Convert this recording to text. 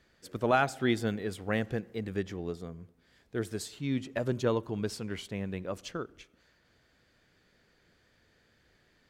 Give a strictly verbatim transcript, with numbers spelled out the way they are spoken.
But the last reason is rampant individualism. There's this huge evangelical misunderstanding of church.